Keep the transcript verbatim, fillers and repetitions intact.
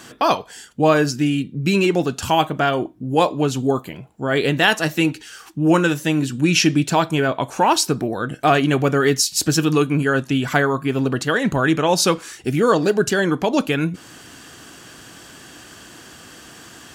Oh, was the being able to talk about what was working, right? And that's, I think, one of the things we should be talking about across the board, uh, you know, whether it's specifically looking here at the hierarchy of the Libertarian Party, but also if you're a Libertarian Republican,